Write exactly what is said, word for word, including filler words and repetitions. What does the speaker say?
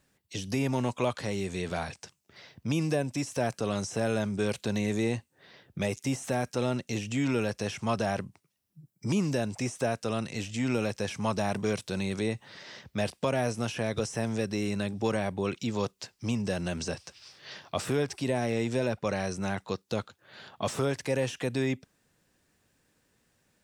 és démonok lakhelyévé vált. Minden tisztátalan szellem börtönévé, mely tisztátalan és gyűlöletes madár minden tisztátalan és gyűlöletes madár börtönévé, mert paráznasága szenvedélyének borából ivott minden nemzet. A föld királyai vele paráználkodtak, a föld kereskedői